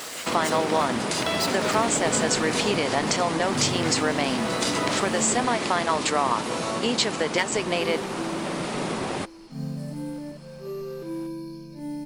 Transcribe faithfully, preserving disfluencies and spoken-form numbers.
Final one. The process is repeated until no teams remain. For the semifinal draw, each of the designated